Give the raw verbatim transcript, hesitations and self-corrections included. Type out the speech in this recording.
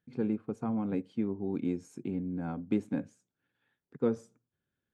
particularly for someone like you who is in uh, business, because